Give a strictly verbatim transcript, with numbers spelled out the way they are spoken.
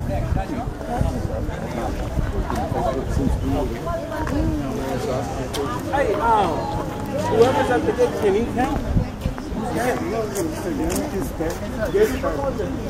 Hey, um, whoever's at the gate, can he count? Yeah,